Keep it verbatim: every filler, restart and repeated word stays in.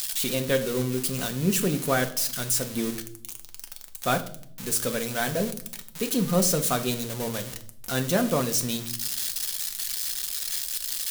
She entered the room looking unusually quiet and subdued. But, discovering Randall, became herself again in a moment and jumped on his knee.